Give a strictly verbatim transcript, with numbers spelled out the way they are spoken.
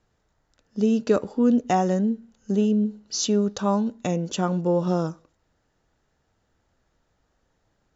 Lee Geck Hoon Ellen Lim Siah Tong and Zhang Bohe